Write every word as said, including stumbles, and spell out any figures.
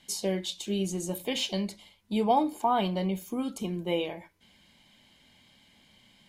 search trees is efficient, you won't find any fruit in there.